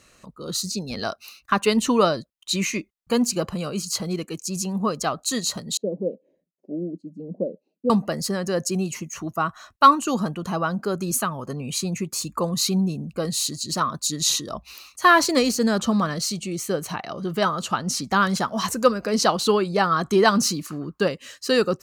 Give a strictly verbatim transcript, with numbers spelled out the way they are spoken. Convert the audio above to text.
隔十几年了，他捐出了积蓄，跟几个朋友一起成立了一个基金会，叫志诚社会服务基金会，用本身的这个经历去出发，帮助很多台湾各地丧偶的女性去提供心灵跟实质上的支持哦。蔡嘉欣的一生呢，充满了戏剧色彩哦，是非常的传奇。当然你想，哇，这根本跟小说一样啊，跌宕起伏。对，所以有个